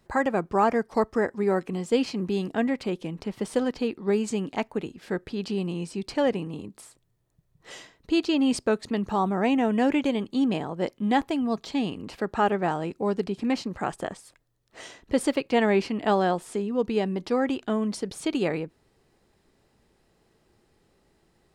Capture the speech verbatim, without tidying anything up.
part of a broader corporate reorganization being undertaken to facilitate raising equity for P G and E's utility needs. P G and E spokesman Paul Moreno noted in an email that nothing will change for Potter Valley or the decommission process. Pacific Generation L L C will be a majority-owned subsidiary of